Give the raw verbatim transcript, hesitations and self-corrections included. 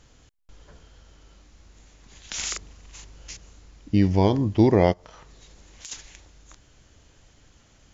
иван дурак